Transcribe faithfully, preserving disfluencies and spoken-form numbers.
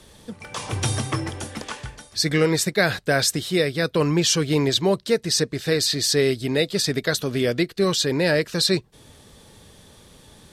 Συγκλονιστικά τα στοιχεία για τον μισογυνισμό και τις επιθέσεις σε γυναίκες, ειδικά στο διαδίκτυο, σε νέα έκθεση